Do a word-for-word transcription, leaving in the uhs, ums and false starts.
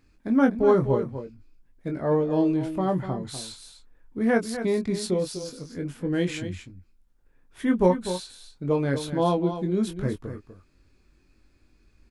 In my boyhood, in our lonely farmhouse, we had scanty sources of information. Few books, and only a small weekly newspaper.